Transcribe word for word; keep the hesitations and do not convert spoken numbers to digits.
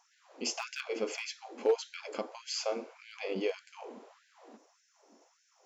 It started with a Facebook post by the couple's son more than a year ago.